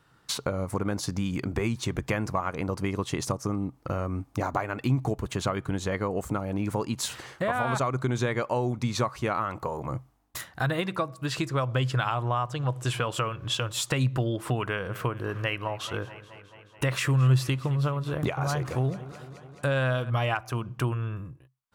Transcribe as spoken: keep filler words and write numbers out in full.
Uh, voor de mensen die een beetje bekend waren in dat wereldje, is dat een um, ja, bijna een inkoppertje, zou je kunnen zeggen. Of nou ja, in ieder geval iets ja. waarvan we zouden kunnen zeggen, oh, die zag je aankomen. Aan de ene kant misschien toch wel een beetje een aderlating, want het is wel zo'n, zo'n stapel voor de, voor de Nederlandse techjournalistiek, om het zo maar te zeggen. Ja, zeker. Uh, maar ja, toen, toen